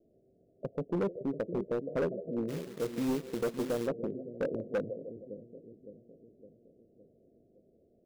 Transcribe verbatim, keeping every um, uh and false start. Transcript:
A popular piece of paper colored green was used to represent the face that was dead.